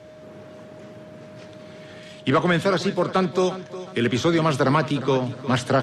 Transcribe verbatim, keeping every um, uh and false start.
Y va a comenzar así, por tanto, el episodio más dramático, más trágico